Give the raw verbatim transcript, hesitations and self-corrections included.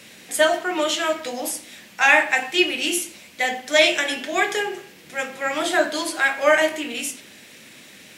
Self-promotional tools are activities that play an important pro promotional tools are or activities